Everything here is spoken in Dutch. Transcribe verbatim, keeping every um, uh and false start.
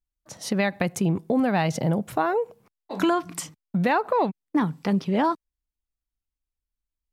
Ze werkt bij Team Onderwijs en Opvang. Klopt. Welkom. Nou, dankjewel.